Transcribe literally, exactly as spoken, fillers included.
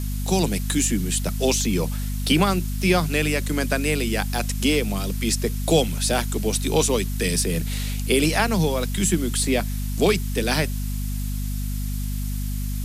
kolme kysymystä osio. Kimanttia neljäkymmentäneljä at gmail piste com sähköpostiosoitteeseen. Eli N H L-kysymyksiä voitte lähettää